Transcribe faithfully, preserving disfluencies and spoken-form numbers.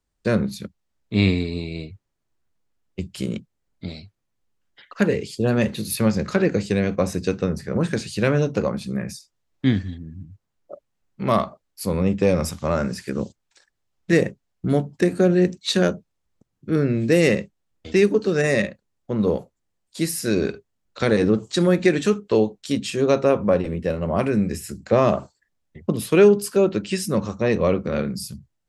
ちゃうんですよ。ええ一気に。ええ彼、ヒラメ、ちょっとすいません。彼かヒラメか忘れちゃったんですけど、もしかしたらヒラメだったかもしれないです。うん、うん、まあ、その似たような魚なんですけど。で、持ってかれちゃうんで、っていうことで、今度、キス、カレー、どっちもいける、ちょっと大きい中型針みたいなのもあるんですが、今度それを使うとキスの抱えが悪くなるんですよ。